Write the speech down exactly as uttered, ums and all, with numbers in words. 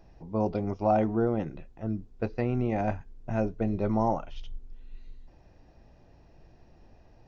buildings lie ruined, and Bethania has been demolished.